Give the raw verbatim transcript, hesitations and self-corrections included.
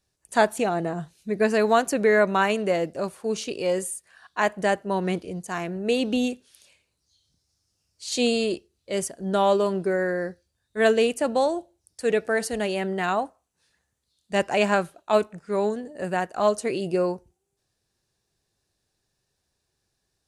Tatiana, because I want to be reminded of who she is at that moment in time. Maybe she is no longer relatable to the person I am now, that I have outgrown that alter ego.